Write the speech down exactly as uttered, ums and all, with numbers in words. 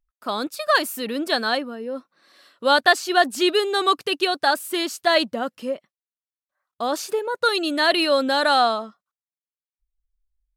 勘違いするんじゃないわよ。私は自分の目的を達成したいだけ。足手まといになるようなら